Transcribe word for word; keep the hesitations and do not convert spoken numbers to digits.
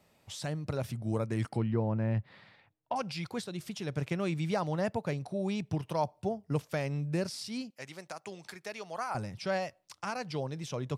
sempre la figura del coglione. Oggi questo è difficile perché noi viviamo un'epoca in cui purtroppo l'offendersi è diventato un criterio morale, cioè ha ragione di solito